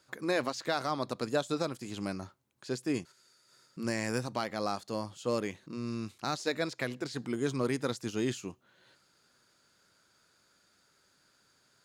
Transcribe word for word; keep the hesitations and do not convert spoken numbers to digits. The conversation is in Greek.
Ναι, βασικά γάμα, τα παιδιά σου δεν θα είναι ευτυχισμένα. Ξέρεις τι? Ναι, δεν θα πάει καλά αυτό. Sorry. Mm, ας έκανες καλύτερες επιλογές νωρίτερα στη ζωή σου.